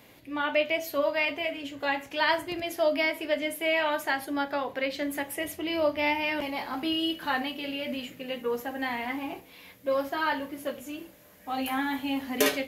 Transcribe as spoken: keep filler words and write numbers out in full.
माँ बेटे सो गए थे। दिशु का आज क्लास भी मिस हो गया इसी वजह से, और सासू माँ का ऑपरेशन सक्सेसफुली हो गया है। मैंने अभी खाने के लिए दिशु के लिए डोसा बनाया है, डोसा, आलू की सब्जी, और यहाँ है हरी चटनी।